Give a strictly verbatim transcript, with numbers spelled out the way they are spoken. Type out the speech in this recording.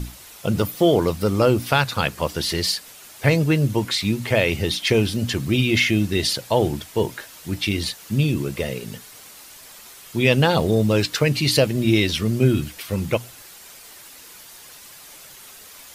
and the fall of the low-fat hypothesis, Penguin Books U K has chosen to reissue this old book, which is new again. We are now almost twenty-seven years removed from Doctor